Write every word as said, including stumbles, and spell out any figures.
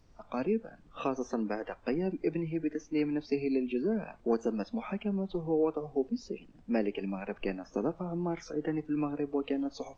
قريبا، خاصة بعد قيام ابنه بتسليم نفسه للجزاء وتمت محاكمته ووضعه في السجن. ملك المغرب كان استضاف عمار سعيداني في المغرب، وكانت صحف